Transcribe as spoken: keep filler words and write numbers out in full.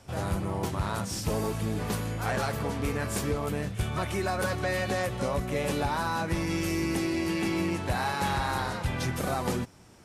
Ma solo tu hai la combinazione, ma chi l'avrebbe detto che la vita ci travo